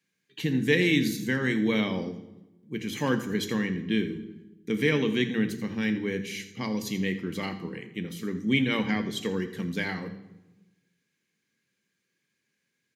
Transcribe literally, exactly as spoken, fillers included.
conveys very well, which is hard for a historian to do, the veil of ignorance behind which policymakers operate. You know, sort of, we know how the story comes out.